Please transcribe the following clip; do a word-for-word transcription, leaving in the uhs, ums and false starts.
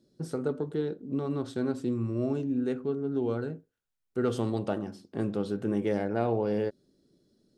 Me salta porque no, no sean así muy lejos los lugares, pero son montañas. Entonces tenés que dar la vuelta